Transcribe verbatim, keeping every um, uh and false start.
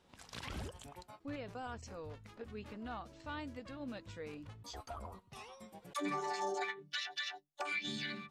We're Bartok, but we cannot find the dormitory.